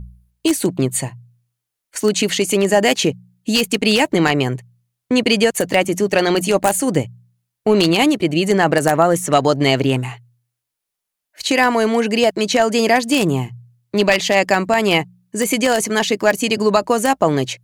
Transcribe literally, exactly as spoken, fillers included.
и супница. В случившейся незадаче есть и приятный момент. Не придется тратить утро на мытье посуды. У меня непредвиденно образовалось свободное время. Вчера мой муж Гри отмечал день рождения. Небольшая компания засиделась в нашей квартире глубоко за полночь